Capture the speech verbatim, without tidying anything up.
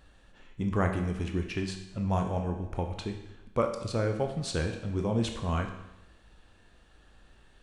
in bragging of his riches and my honourable poverty, but, as I have often said, and with honest pride,